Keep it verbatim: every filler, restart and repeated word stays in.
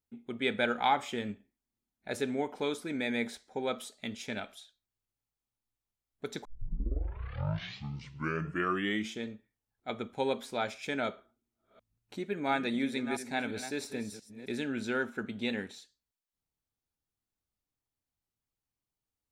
would be a better option, as it more closely mimics pull-ups and chin-ups. But to variation of the pull-up slash chin-up, keep in mind that using this kind of assistance isn't reserved for beginners.